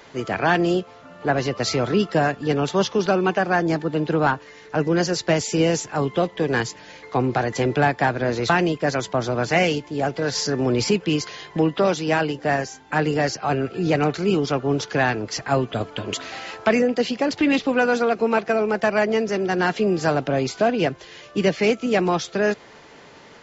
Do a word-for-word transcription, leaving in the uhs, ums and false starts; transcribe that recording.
mediterrani, la vegetació rica, i en els boscos del Matarranya podem trobar algunes espècies autòctones, com per exemple cabres hispàniques als ports de Beseit i altres municipis, voltors i àligues, àligues i en els rius alguns crancs autòctons. Per identificar els primers pobladors de la comarca del Matarranya ens hem d'anar fins a la prehistòria, i de fet hi ha mostres